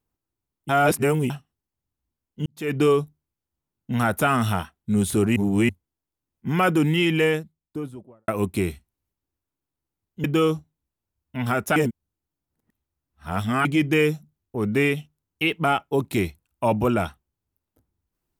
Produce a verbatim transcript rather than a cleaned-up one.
ha na-enwe nchedo nhatanha na usoro iwu. Mmadụ niile tozukwara oke nchedo nhatanha ha megide ụdị ịkpa oke ọbụla.